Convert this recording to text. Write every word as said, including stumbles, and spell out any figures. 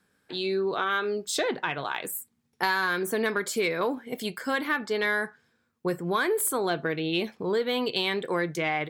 you um, should idolize. Um, so number two, if you could have dinner with one celebrity, living and or dead,